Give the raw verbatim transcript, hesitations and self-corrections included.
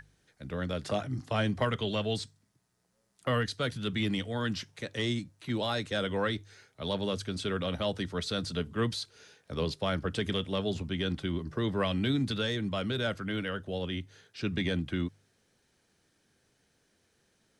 And during that time, fine particle levels are expected to be in the orange A Q I category, a level that's considered unhealthy for sensitive groups. And those fine particulate levels will begin to improve around noon today, and by mid-afternoon, air quality should begin to